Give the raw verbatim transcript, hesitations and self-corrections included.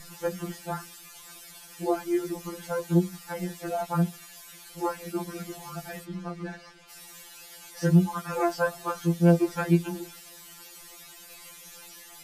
Berdusta. Wahyu dua puluh satu ayat delapan. Wahyu dua puluh dua ayat lima belas. Semua alasan masuknya dosa itu